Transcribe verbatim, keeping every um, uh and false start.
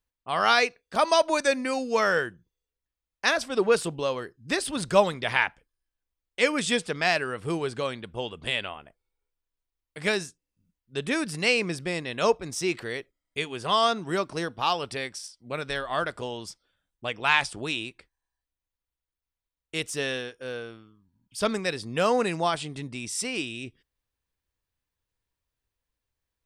All right? Come up with a new word. As for the whistleblower, this was going to happen. It was just a matter of who was going to pull the pin on it. Because the dude's name has been an open secret. It was on Real Clear Politics, one of their articles, like last week. It's a, a something that is known in Washington, D C